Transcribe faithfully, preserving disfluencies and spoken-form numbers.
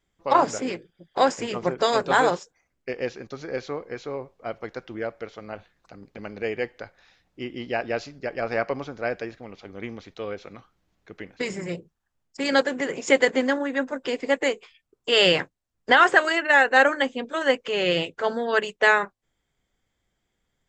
Oh, Paulina. sí, oh, sí, por Entonces, todos entonces, lados. e- es, entonces eso, eso afecta tu vida personal tam- de manera directa. Y, y ya, ya, sí- ya, ya, o sea, ya podemos entrar a detalles como los algoritmos y todo eso, ¿no? ¿Qué opinas? Sí, sí, sí. Sí, no te enti- y se te entiende muy bien porque fíjate que, nada más te voy a da- dar un ejemplo de que como ahorita.